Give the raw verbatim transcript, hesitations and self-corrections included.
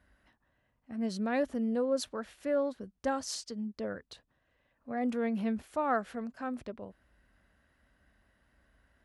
and his mouth and nose were filled with dust and dirt, rendering him far from comfortable.